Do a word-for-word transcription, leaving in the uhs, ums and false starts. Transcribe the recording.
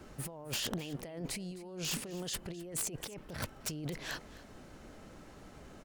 voz, no entanto, e hoje foi uma experiência que é para repetir.